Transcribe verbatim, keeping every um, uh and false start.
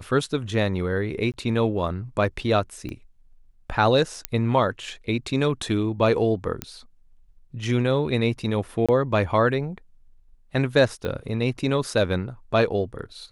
first of January eighteen oh one by Piazzi. Pallas in March eighteen oh two by Olbers. Juno in eighteen oh four by Harding, and Vesta in eighteen oh seven by Olbers.